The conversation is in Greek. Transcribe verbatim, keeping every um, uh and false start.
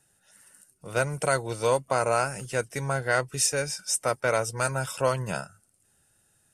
Δεν τραγουδώ παρά γιατί μ' αγάπησες στα περασμένα χρόνια.